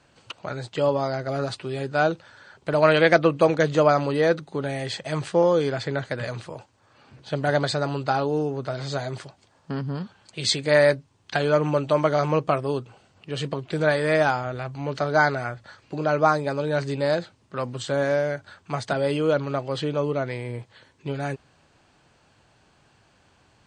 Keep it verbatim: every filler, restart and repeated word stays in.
quan és jove, que acabes d'estudiar i tal, però bueno, jo crec que tothom que és jove de Mollet coneix Enfo i les eines que té Enfo. Sempre que m'has de muntar alguna cosa, t'adreces a Enfo. Uh-huh. I sí que t'ajuden un muntó perquè vas molt perdut. Jo si puc tindre la idea, les moltes ganes, puc anar al banc i em donin els diners, però potser m'estavello i el meu negoci no dura ni, ni un any.